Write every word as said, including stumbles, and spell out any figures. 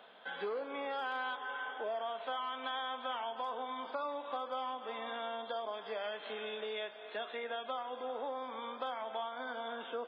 الدنيا ورفعنا بعضهم فوق بعض درجات ليتخذ بعضهم بعضا